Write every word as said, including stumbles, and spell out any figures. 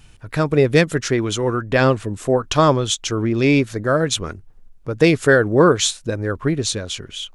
A company of infantry was ordered down from Fort Thomas to relieve the Guardsmen, but they fared worse than their predecessors.